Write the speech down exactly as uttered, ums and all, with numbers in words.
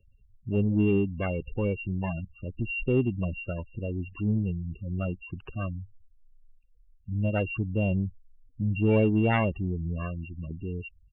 then wearied by a toilsome march, I persuaded myself that I was dreaming until night should come, and that I should then enjoy reality in the arms of my dearest